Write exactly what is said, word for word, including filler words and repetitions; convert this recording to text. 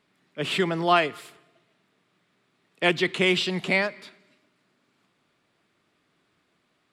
a human life. Education can't.